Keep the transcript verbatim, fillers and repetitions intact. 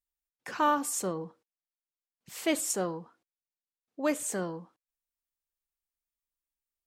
castle, thistle, whistle.